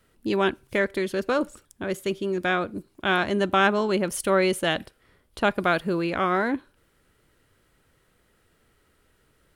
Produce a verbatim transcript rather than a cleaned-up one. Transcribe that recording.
you want characters with both. I was thinking about, uh, in the Bible, we have stories that talk about who we are.